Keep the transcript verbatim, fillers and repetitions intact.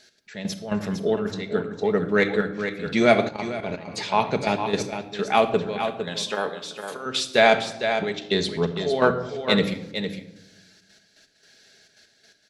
transform from order taker to quota breaker. You do have a copy, but I talk about this throughout the book. We're going to start with the first step, which is rapport. And if you and if you